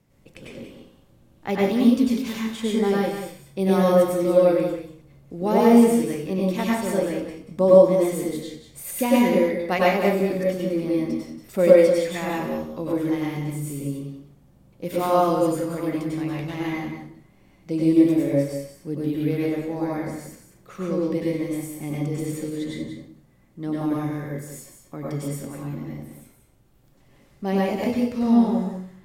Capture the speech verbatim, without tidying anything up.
I aim to capture life in all its glory, wisely encapsulate bold message, scattered by every earthly wind, for it to travel over land and sea. If all goes according to my plan, the universe would be rid of wars, cruel bitterness and disillusion, no more hurts or disappointments. My epic poem